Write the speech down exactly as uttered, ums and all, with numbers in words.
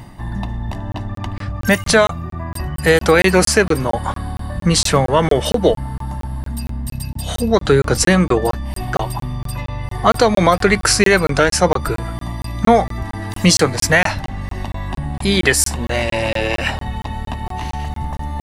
めっちゃ、えっと、エイドセブンのミッションはもうほぼ、ほぼというか全部終わった。あとはもうマトリックスイレブン大砂漠のミッションですね。いいですね。